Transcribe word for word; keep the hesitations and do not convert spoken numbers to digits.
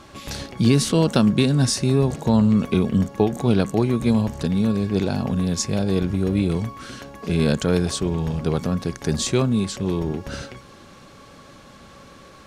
Y eso también ha sido con eh, un poco el apoyo que hemos obtenido desde la Universidad del Biobío, eh, a través de su departamento de extensión y su